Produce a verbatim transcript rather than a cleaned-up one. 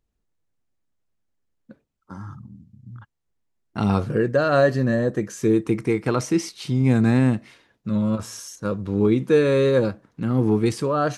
Ah, ah, verdade, né? Tem que ser, tem que ter aquela cestinha, né? Nossa, boa ideia. Não, eu vou ver se eu acho